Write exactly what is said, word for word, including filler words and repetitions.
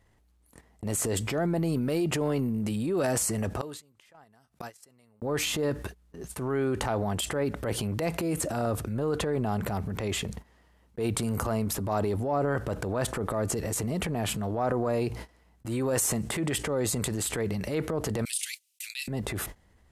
And it says Germany may join the U S in opposing China by sending warship through Taiwan Strait, breaking decades of military non-confrontation. Beijing claims the body of water, but the West regards it as an international waterway. The U S sent two destroyers into the strait in April to demonstrate commitment to